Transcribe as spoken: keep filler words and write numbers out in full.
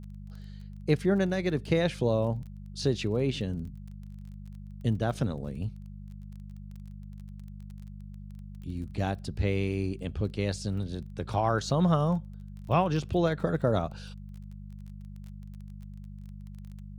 If you're in a negative cash flow situation indefinitely, you got to pay and put gas in the car somehow. Well, just pull that credit card out.